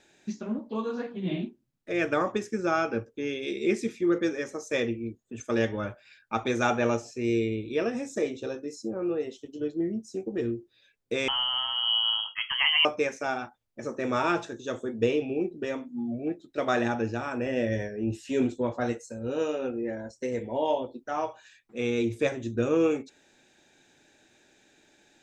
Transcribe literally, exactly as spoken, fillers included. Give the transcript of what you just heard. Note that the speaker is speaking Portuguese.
Estamos todas aqui, hein? É, dá uma pesquisada, porque esse filme, essa série que eu te falei agora, apesar dela ser... E ela é recente, ela é desse ano, acho que é de dois mil e vinte e cinco mesmo. É, ela tem essa, essa temática que já foi bem, muito bem, muito trabalhada já, né? Em filmes como A Falha de San Andreas, Terremoto e tal, é, Inferno de Dante.